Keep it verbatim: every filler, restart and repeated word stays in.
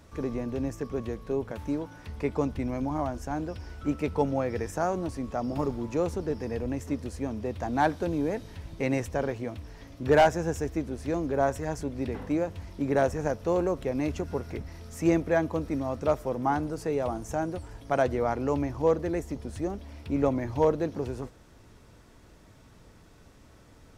creyendo en este proyecto educativo, que continuemos avanzando y que como egresados nos sintamos orgullosos de tener una institución de tan alto nivel en esta región. Gracias a esta institución, gracias a sus directivas y gracias a todo lo que han hecho, porque siempre han continuado transformándose y avanzando para llevar lo mejor de la institución y lo mejor del proceso